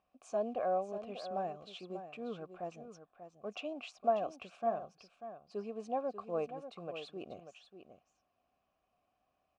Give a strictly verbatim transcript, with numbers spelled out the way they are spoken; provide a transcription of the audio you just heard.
Sun to Earl with her smiles she withdrew her presence, or changed smiles to frowns, so he was never cloyed with too much sweetness.